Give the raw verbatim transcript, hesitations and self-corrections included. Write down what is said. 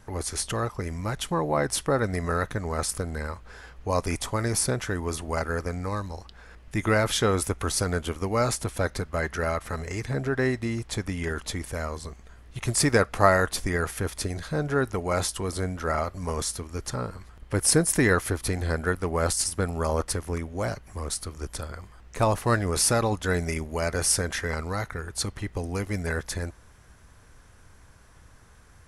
was historically much more widespread in the American West than now, while the twentieth century was wetter than normal. The graph shows the percentage of the West affected by drought from eight hundred A D to the year two thousand. You can see that prior to the year fifteen hundred, the West was in drought most of the time. But since the year fifteen hundred, the West has been relatively wet most of the time. California was settled during the wettest century on record, so people living there tend